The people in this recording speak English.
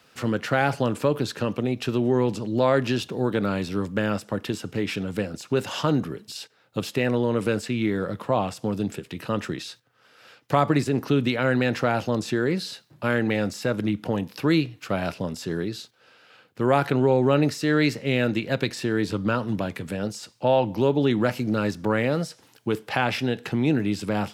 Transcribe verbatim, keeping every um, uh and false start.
from a triathlon-focused company to the world's largest organizer of mass participation events, with hundreds of standalone events a year across more than fifty countries. Properties include the Ironman Triathlon Series, Ironman seventy point three Triathlon Series, the Rock and Roll Running Series, and the Epic Series of mountain bike events, all globally recognized brands with passionate communities of athletes